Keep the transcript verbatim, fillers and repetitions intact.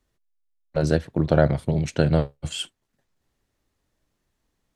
ازاي في كله طالع مخنوق مش طايق نفسه.